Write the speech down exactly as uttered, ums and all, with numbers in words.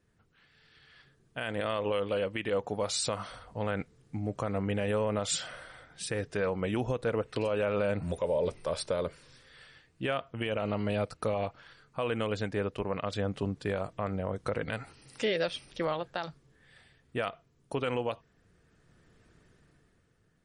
Ääniaalloilla ja videokuvassa olen mukana minä Joonas, C T O:mme Juho, tervetuloa jälleen. Mukava olla taas täällä. Ja vieraanamme jatkaa hallinnollisen tietoturvan asiantuntija Anne Oikkarinen. Kiitos, kiva olla täällä. Ja kuten luvat,